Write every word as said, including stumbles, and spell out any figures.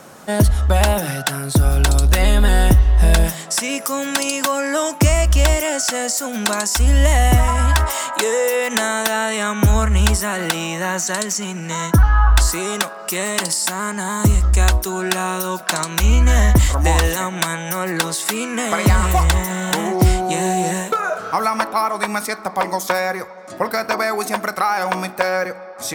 Bebé, tan solo dime eh. Si conmigo lo que quieres es un vacile, yeah, nada de amor ni salidas al cine. Si no quieres a nadie que a tu lado camine, de la mano los fines. Yeah, yeah. Háblame claro, dime si estás para algo serio, porque te veo y siempre traes un misterio. Si